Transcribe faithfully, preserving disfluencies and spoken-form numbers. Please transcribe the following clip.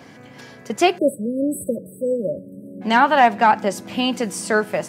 To take this one step forward, now that I've got this painted surface,